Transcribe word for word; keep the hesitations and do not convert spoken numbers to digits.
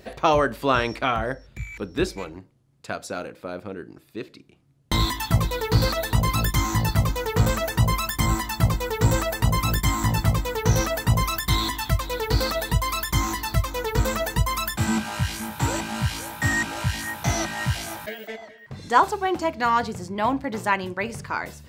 powered flying car, but this one tops out at five hundred fifty. Delta Brand Technologies is known for designing race cars,